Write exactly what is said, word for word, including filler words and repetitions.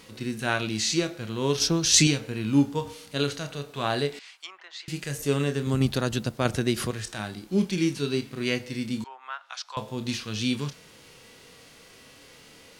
utilizzarli sia per l'orso sia per il lupo e allo stato attuale intensificazione del monitoraggio da parte dei forestali, utilizzo dei proiettili di gomma a scopo dissuasivo,